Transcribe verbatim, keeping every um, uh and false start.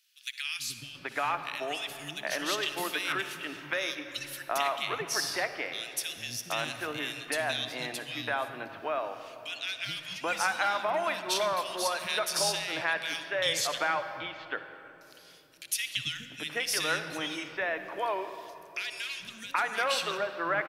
the gospel, and really for the Christian faith, uh, really for decades, until his death in two thousand twelve. But I, I've always loved what Chuck Colson had to say about Easter. In particular, when he said, quote, "I know the resurrection